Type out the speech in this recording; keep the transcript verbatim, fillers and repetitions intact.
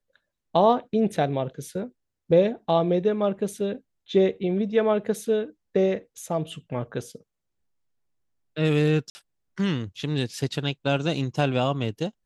A. Intel markası, B. A M D markası, C. Nvidia markası, D. Samsung markası. Evet. Hmm, Şimdi seçeneklerde Intel ve A M D.